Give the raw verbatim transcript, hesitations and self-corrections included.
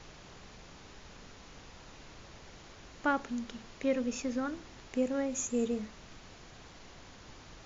папаньки первый сезон первая серия